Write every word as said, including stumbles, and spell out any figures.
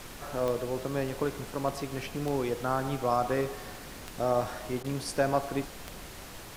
Dovolte mi několik informací k dnešnímu jednání vlády. Jedním z témat, který